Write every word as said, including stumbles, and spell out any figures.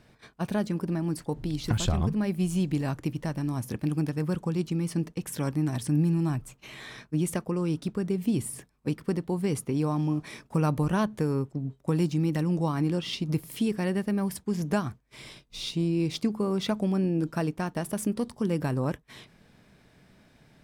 atragem cât mai mulți copii și să Așa. facem cât mai vizibilă activitatea noastră, pentru că, într-adevăr, colegii mei sunt extraordinari, sunt minunați. Este acolo o echipă de vis, o echipă de poveste. Eu am colaborat cu colegii mei de-a lungul anilor și de fiecare dată mi-au spus da. Și știu că și acum, în calitatea asta, sunt tot colega lor